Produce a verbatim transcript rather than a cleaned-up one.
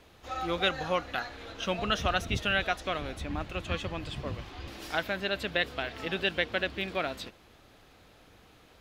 যোগের বহরটা সম্পূর্ণ স্বরাজ কৃষ্ণের কাজ করা হয়েছে মাত্র ছয়শো পঞ্চাশ পড়বে। আর ফ্রেন্ডস এটা হচ্ছে ব্যাক পার্ট, এডুদের ব্যাক পার্টে প্রিন্ট করা আছে।